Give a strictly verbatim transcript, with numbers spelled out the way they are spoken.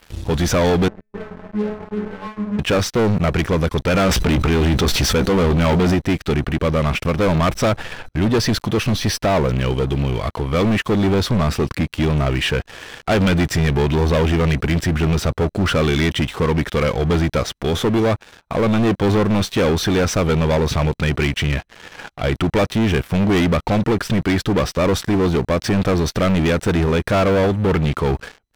Hoci sa o obezite často, napríklad ako teraz pri príležitosti Svetového dňa obezity, ktorý pripadá na štvrtého marca, ľudia si v skutočnosti stále neuvedomujú, ako veľmi škodlivé sú následky kíl navyše. Aj v medicíne bol dlho zaužívaný princíp, že sme sa pokúšali liečiť choroby, ktoré obezita spôsobila, ale menej pozornosti a úsilia sa venovalo samotnej príčine. Aj tu platí, že funguje iba komplexný prístup a starostlivosť o pacienta zo strany viacerých lekárov a odborníkov.